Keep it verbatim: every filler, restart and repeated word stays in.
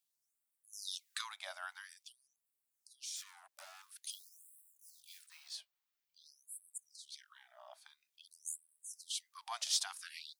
go together, and they're, they're so uh, you have these get ran off, and a bunch of stuff that